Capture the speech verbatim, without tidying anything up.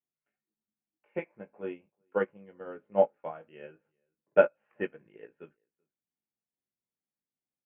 Technically, breaking a mirror is not five years, but seven years of